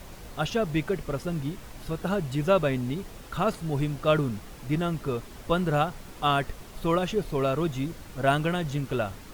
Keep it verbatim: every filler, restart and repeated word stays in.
अशा बिकट प्रसंगी स्वतः जिजाबाईंनी खास मोहीम काढून दिनांक पंधरा आठ सोळाशे सोळा रोजी रांगणा जिंकला.